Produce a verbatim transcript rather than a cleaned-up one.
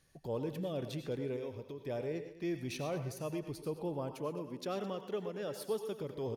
કોલેજમાં અરજી કરી રહ્યો હતો ત્યારે તે વિશાળ હિસાબી પુસ્તકો વાંચવાનો વિચાર માત્ર મને અસ્વસ્થ કરતો હતો.